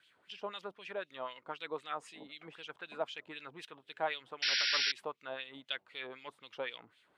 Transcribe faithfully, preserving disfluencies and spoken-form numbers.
dotyczą nas bezpośrednio, każdego z nas i myślę, że wtedy zawsze, kiedy nas blisko dotykają, są one tak bardzo istotne i tak mocno grzeją.